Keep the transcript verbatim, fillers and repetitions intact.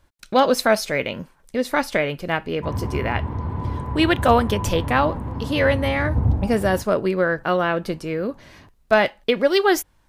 well, it was frustrating. It was frustrating to not be able to do that. We would go and get takeout here and there because that's what we were allowed to do. But it really was